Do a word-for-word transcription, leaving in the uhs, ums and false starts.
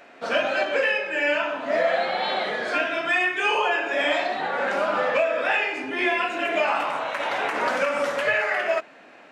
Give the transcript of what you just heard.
Shouldn't have been there. Yeah. Shouldn't have been doing that. Yeah. But thanks be unto God. The Spirit of